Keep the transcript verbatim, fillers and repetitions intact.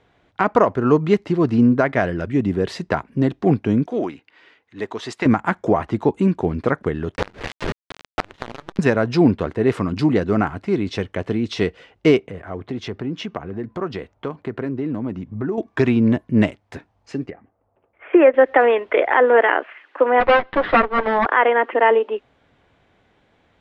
ha proprio l'obiettivo di indagare la biodiversità nel punto in cui l'ecosistema acquatico incontra quello terrestre. Ha raggiunto al telefono Giulia Donati, ricercatrice e eh, autrice principale del progetto che prende il nome di Blue Green Net. Sentiamo. Sì, esattamente. Allora, come ha detto, servono aree naturali di